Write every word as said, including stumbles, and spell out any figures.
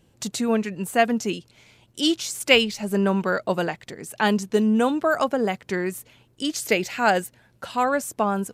to two hundred seventy. Each state has a number of electors, and the number of electors each state has corresponds